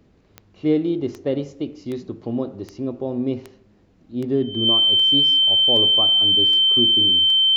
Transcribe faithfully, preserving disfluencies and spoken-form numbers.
clearly the statistics used to promote the Singapore myth either do not exist or fall apart under scrutiny